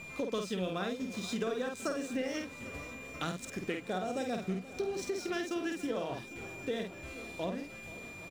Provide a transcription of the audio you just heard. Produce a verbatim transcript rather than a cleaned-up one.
今年も毎日ひどい暑さですね。暑くて体が沸騰してしまいそうですよ。ってあれ